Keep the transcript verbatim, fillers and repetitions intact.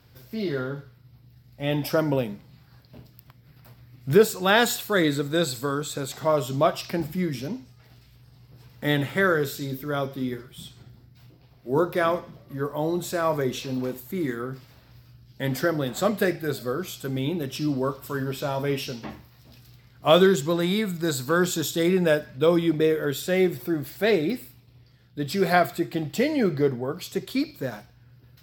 fear and trembling. This last phrase of this verse has caused much confusion and heresy throughout the years. Work out your own salvation with fear and trembling. Some take this verse to mean that you work for your salvation. Others believe this verse is stating that though you may, are saved through faith, that you have to continue good works to keep that.